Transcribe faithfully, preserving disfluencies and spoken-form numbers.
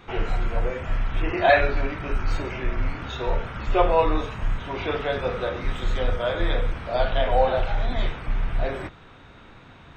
I was only social so stop all those social friends that you used to see on the Friday and that time all that.